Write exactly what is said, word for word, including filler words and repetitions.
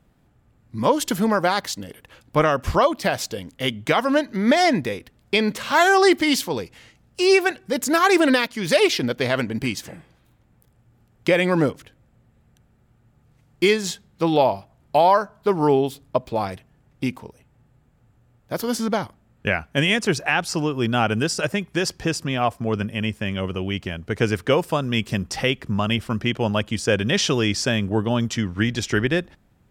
most of whom are vaccinated, but are protesting a government mandate entirely peacefully, even it's not even an accusation that they haven't been peaceful, getting removed. Is the law, are the rules applied equally? That's what this is about. Yeah, and the answer is absolutely not. And this, I think this pissed me off more than anything over the weekend, because if GoFundMe can take money from people, and like you said initially saying we're going to redistribute it,